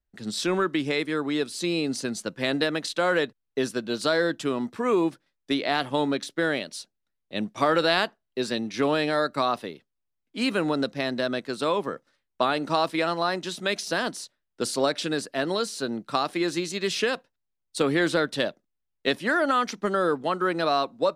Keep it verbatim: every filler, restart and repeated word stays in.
Consumer behavior we have seen since the pandemic started is the desire to improve the at-home experience. And part of that is enjoying our coffee. Even when the pandemic is over, buying coffee online just makes sense. The selection is endless and coffee is easy to ship. So here's our tip. If you're an entrepreneur wondering about what